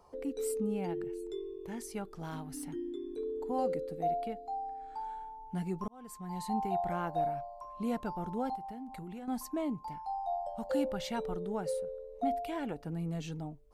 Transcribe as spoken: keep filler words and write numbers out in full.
kaip sniegas. Tas jo klausia, kogi tu verki? Nagi brolis mane siuntė į pragarą, liepė parduoti ten kiaulienos mentę. O kaip aš ją parduosiu? Net kelio tenai nežinau.